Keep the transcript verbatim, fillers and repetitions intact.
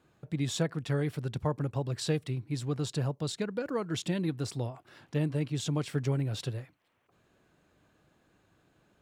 Deputy Secretary for the Department of Public Safety. He's with us to help us get a better understanding of this law. Dan, thank you so much for joining us today.